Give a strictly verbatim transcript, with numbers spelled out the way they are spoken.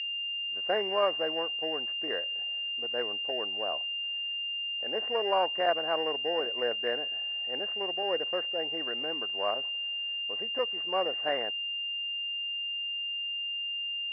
The thing was, they weren't pouring spirit, but they were pouring wealth. And this little log cabin had a little boy that lived in it. And this little boy, the first thing he remembered was, was he took his mother's hand